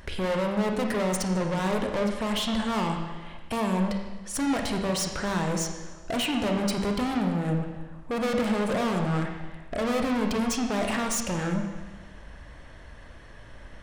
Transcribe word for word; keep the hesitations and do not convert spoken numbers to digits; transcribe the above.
Peering with the girls down the wide, old-fashioned hall, and, somewhat to their surprise, ushered them into the dining room, where they beheld Eleanor, arrayed in a dainty white house gown,